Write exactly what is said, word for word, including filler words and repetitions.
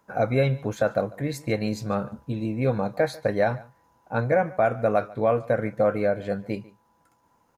havia imposat el cristianisme i l'idioma castellà en gran part de l'actual territori argentí.